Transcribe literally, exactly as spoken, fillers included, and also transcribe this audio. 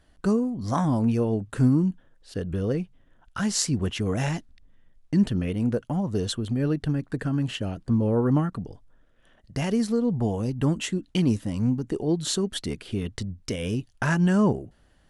"Go 'long, you old coon," said Billy. "I see what you're at," intimating that all this was merely to make the coming shot the more remarkable. "Daddy's little boy don't shoot anything but the old soap stick here to-day, I know."